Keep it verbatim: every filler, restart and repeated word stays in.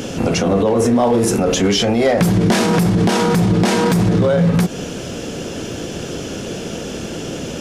Znači ona dolazi malo iza, znači više nije. Nego je